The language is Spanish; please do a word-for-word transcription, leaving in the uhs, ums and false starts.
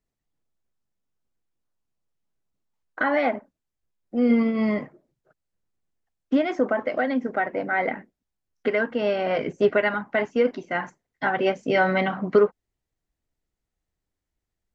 A ver, mm, tiene su parte buena y su parte mala. Creo que si fuera más parecido, quizás habría sido menos brusco.